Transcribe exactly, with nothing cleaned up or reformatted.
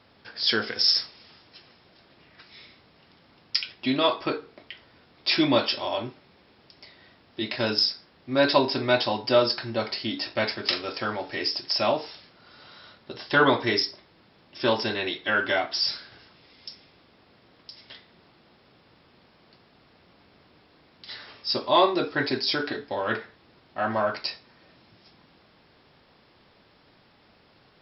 surface. Do not put too much on, because metal to metal does conduct heat better than the thermal paste itself, but the thermal paste fills in any air gaps. So on the printed circuit board are marked